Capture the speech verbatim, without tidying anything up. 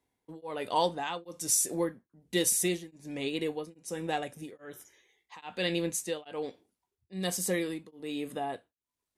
war, like all that was dec- were decisions made. It wasn't something that like the Earth happened, and even still, I don't necessarily believe that